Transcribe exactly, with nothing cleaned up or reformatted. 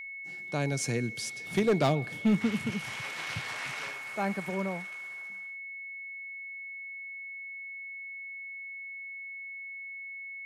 deiner selbst. Vielen Dank. Danke, Bruno.